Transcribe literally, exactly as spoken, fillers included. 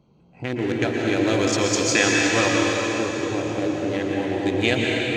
Handle the gut for your lower source of sound as well. And one within here.